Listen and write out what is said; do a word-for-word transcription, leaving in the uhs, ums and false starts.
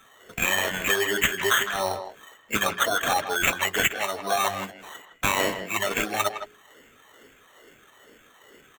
and they're your traditional, you know, truck hoppers, and they just want to run, and, you know, they want to